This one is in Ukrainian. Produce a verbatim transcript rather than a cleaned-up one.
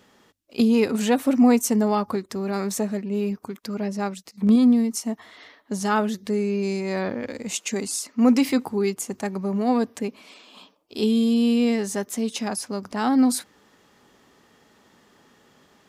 І вже формується нова культура. Взагалі культура завжди змінюється, завжди е, щось модифікується, так би мовити. І за цей час локдауну